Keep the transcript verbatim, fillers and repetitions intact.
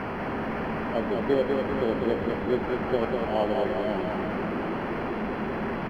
Okay, good, good, good, good, good, good, good, all the way around.